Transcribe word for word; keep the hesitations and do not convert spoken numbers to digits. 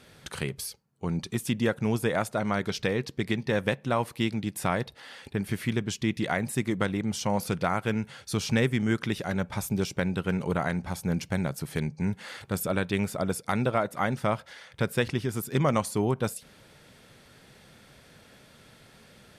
Krebs. Und ist die Diagnose erst einmal gestellt, beginnt der Wettlauf gegen die Zeit, denn für viele besteht die einzige Überlebenschance darin, so schnell wie möglich eine passende Spenderin oder einen passenden Spender zu finden. Das ist allerdings alles andere als einfach. Tatsächlich ist es immer noch so, dass